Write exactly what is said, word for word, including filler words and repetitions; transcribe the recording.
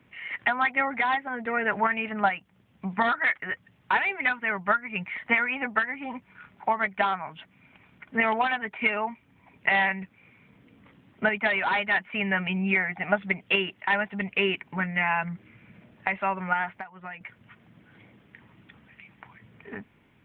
And, like, there were guys on the door that weren't even, like, Burger... I don't even know if they were Burger King. They were either Burger King or McDonald's. They were one of the two, and let me tell you, I had not seen them in years. It must have been eight. I must have been eight when um, I saw them last. That was, like...